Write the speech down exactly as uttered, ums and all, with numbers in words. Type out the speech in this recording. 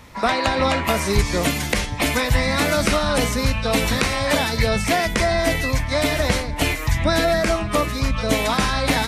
Báilalo al pasito, menéalo suavecito, negra, yo sé que tú quieres, muévelo un poquito, baila.